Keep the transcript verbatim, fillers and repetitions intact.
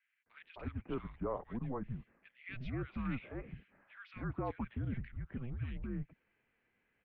I just have a job. What do I do? And the answer is, hey, here's opportunity. You can really make